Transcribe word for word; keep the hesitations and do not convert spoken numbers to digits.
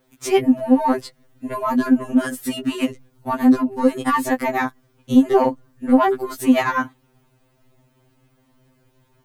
ᱪᱮᱫ ᱢᱚᱡ! ᱱᱚᱣᱟ ᱫᱚ ᱱᱩᱱᱟᱹᱜ ᱥᱤᱵᱤᱞ, ᱚᱱᱟ ᱫᱚ ᱵᱟᱹᱧ ᱟᱸᱥ ᱟᱠᱟᱫᱟ᱾ ᱤᱧ ᱫᱚ ᱱᱚᱣᱟᱧ ᱠᱩᱥᱤᱭᱟᱜᱼᱟ᱾